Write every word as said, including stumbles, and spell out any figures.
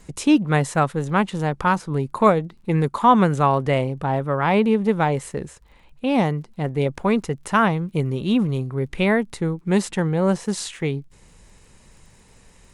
fatigued myself as much as I possibly could in the commons all day by a variety of devices, and, at the appointed time in the evening, repaired to Mister Millis's street.